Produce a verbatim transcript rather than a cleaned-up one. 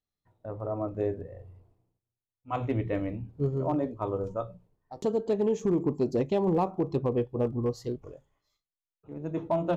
তারপর আমাদের মাল্টিভিটামিন অনেক ভালো রেজাল্ট। আচ্ছা, হাজার টাকা নিয়ে শুরু করতে চাই, কেমন লাভ করতে পারবে প্রোডাক্টগুলো সেল করে? কেউ যদি পঞ্চাশ